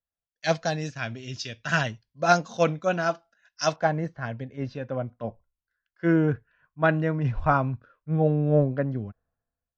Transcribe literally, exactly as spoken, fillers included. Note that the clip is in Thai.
อัฟกานิสถานเป็นเอเชียใต้บางคนก็นับอัฟกานิสถานเป็นเอเชียตะวันตกคือมันยังมีความงงๆกันอยู่